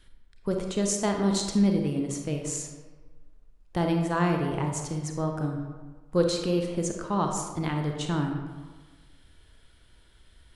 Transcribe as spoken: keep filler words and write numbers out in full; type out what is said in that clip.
with just that much timidity in his face, that anxiety as to his welcome, which gave his accost an added charm.